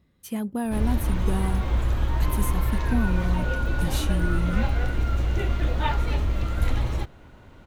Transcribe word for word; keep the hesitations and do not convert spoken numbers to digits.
ti agbára láti gba àti ṣàfikún àwọn ìṣirò yìí.